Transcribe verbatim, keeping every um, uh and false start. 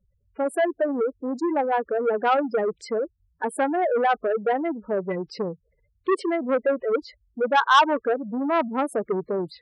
फसल पहिने पूंजी लगाकर लगाओल जाइत छै आ समय एला पर डैमेज भ जाइत छै, किछ नहि भेटैत अछि, मुदा आब ओकर बीमा भ सकैत अछि।